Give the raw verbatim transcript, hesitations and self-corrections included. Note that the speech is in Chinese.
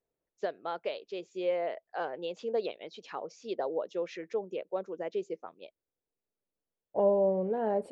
怎么给这些呃年轻的演员去调戏的，我就是重点关注在这些方面。哦，那其